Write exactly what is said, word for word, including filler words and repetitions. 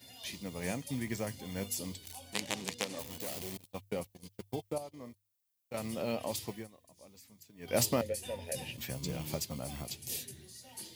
verschiedene Varianten, wie gesagt, im Netz und man kann sich dann auch mit der Arduino-Software auf diesen Chip hochladen und dann äh, ausprobieren, ob alles funktioniert. Erstmal am besten einen heimischen Fernseher, falls man einen hat.